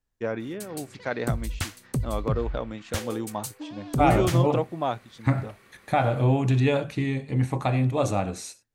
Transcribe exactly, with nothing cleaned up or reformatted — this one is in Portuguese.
ou ficaria realmente... Não, agora eu realmente amo ali o marketing, né? Cara, eu não eu... troco o marketing, então. Cara, eu diria que eu me focaria em duas áreas.